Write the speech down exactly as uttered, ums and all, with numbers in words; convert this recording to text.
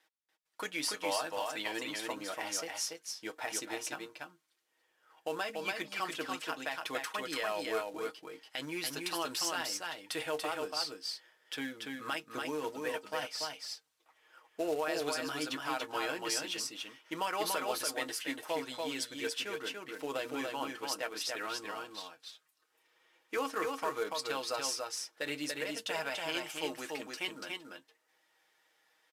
Could you survive, could you survive off the earnings, earnings from your from assets, assets, your passive, your passive income? income? Or maybe, or maybe you could comfortably, you could comfortably cut back to a twenty-hour work week and use and the use time, time saved to help, to help others, others to, to make the make world, the world a better place. place. Or, as or was a major, was a major part of my own decision, decision, you might also, you might also want to spend a few quality years with your children, children before they move on to establish their own lives. The author of Proverbs tells us that it is better to have a handful with contentment